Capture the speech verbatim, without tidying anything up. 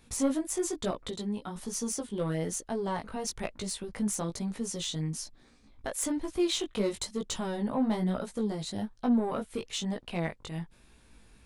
Services adopted in the offices of lawyers are likewise practised with consulting physicians, but sympathy should give to the tone or manner of the latter a more affectionate character.